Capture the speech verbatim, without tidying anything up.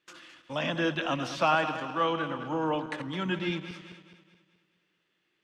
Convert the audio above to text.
Landed on the side of the road in a rural community.